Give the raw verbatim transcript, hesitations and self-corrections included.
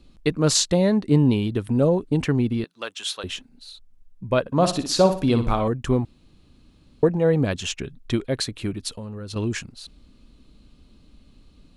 It must stand in need of no intermediate legislations, but must itself be empowered to empower ordinary magistrate to execute its own resolutions.